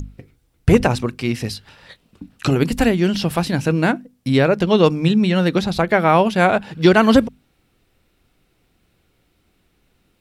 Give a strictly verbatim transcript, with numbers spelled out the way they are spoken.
petas porque dices, con lo bien que estaría yo en el sofá sin hacer nada y ahora tengo dos mil millones de cosas, ha cagado, o sea, yo ahora no sé...